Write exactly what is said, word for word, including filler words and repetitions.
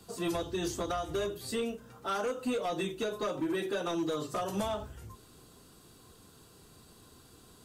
श्रीमती सदादेव सिंह आरक्षी अधीक्षक विवेकानंद शर्मा